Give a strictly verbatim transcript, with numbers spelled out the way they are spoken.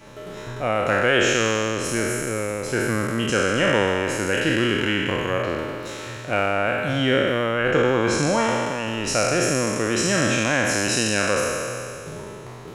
А тогда еще следственного комитета не было, следаки были при прокуратуре. И это было весной, и, соответственно, по весне начинается весенний обострение.